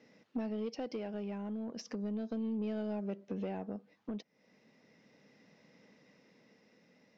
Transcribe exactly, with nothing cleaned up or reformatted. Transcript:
Margherita De Arellano ist Gewinnerin mehrerer Wettbewerbe, unter